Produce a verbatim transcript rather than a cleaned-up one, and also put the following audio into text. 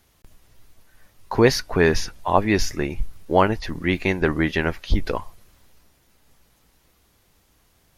Quizquiz obviously wanted to regain the region of Quito.